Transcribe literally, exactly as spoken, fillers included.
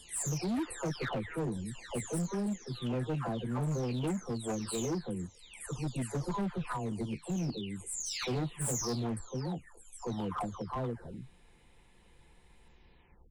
The index of the criterion is sometimes is measured by the number and length of one's relations. It would be difficult to find in any age relations that were more select or more cosmopolitan.